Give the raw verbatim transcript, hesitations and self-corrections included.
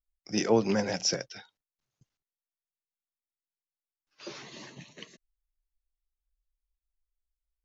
the old man had said.